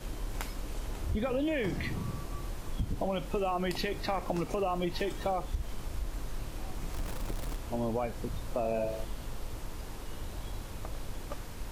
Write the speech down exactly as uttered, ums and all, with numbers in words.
You got the nuke? I'm gonna put that on me TikTok. I'm gonna put that on me TikTok. I'm gonna wait for uh